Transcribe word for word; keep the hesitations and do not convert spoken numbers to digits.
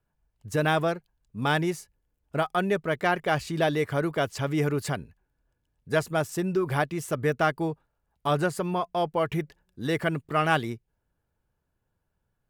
जनावर, मानिस र अन्य प्रकारका शिलालेखहरूका छविहरू छन्, जसमा सिन्धु घाटी सभ्यताको अझसम्म अपठित लेखन प्रणाली